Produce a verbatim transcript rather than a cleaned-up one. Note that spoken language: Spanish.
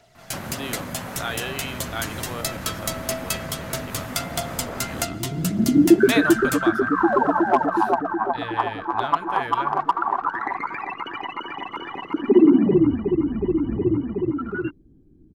Digo, ahí, ahí no puedo decir eso. Menos, pero pasa. Eh, nuevamente la...